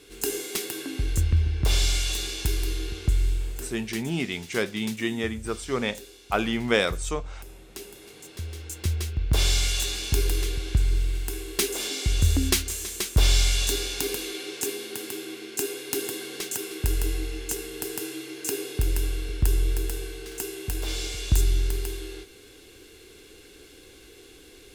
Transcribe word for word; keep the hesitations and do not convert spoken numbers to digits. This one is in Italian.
Engineering, cioè di ingegnerizzazione all'inverso.